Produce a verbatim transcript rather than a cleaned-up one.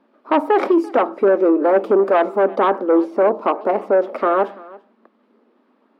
Hoffech chi stopio rywle cyn gorfod dadlwytho popeth o'r car?